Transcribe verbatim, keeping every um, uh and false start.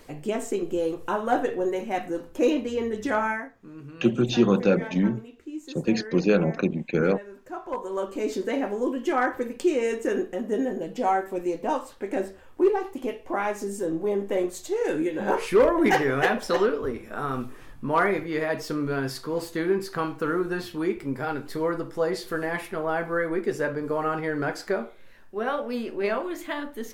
A guessing game. I love it when they have the candy in the jar. Deux petits retardus sont exposés à l'entrée du chœur. A couple of the locations, they have a little jar for the kids and, and then a jar for the adults because we like to get prizes and win things too, you know. Sure we do, absolutely. Um, Mari, have you had some uh, school students come through this week and kind of tour the place for National Library Week? Has that been going on here in Mexico? Well, we, we always have this